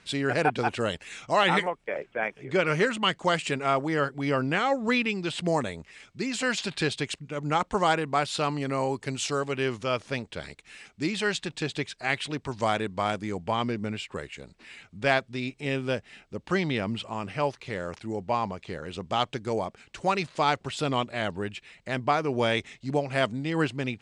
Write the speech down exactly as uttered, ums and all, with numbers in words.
So you're headed to the train. All right. I'm okay. Thank you. Good. Here's my question. Uh, we are we are now reading this morning. These are statistics not provided by some, you know, conservative uh, think tank. These are statistics actually provided by the Obama administration that the in the the premiums on health care through Obamacare is about to go up twenty-five percent on average. And by the way, you won't have near as many